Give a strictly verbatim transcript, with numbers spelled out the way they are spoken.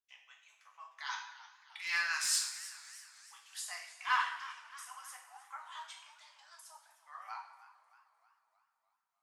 And when you promote God, yes. When you say God, someone say, "Oh, girl, how'd you get that done so fast, girl?"